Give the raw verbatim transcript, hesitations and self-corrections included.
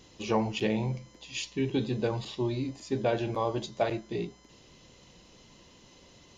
Zhongzheng, distrito de Danshui, cidade nova de Taipei